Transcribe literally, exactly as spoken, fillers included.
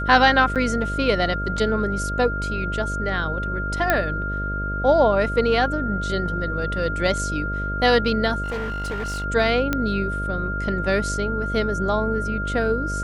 Have I not reason to fear that if the gentleman who spoke to you just now were to return, or if any other gentleman were to address you, there would be nothing to restrain you from conversing with him as long as you chose?